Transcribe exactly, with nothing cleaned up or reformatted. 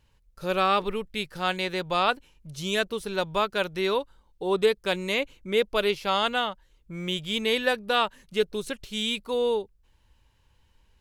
खराब रुट्टी खाने दे बाद जि'यां तुस लब्भा करदे ओ, ओह्दे कन्नै में परेशान आं। मिगी नेईं लगदा जे तुस ठीक ओ।